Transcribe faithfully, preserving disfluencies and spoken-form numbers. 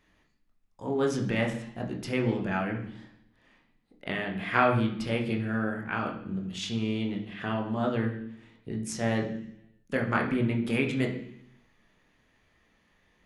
Elizabeth at the table about him and how he'd taken her out in the machine and how Mother had said there might be an engagement.